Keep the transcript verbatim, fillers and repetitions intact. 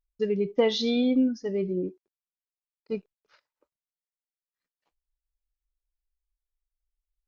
Vous avez les tagines, vous avez les, les-